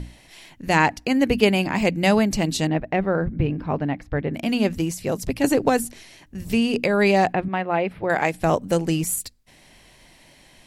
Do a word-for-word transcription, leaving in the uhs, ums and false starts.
that in the beginning, I had no intention of ever being called an expert in any of these fields because it was the area of my life where I felt the least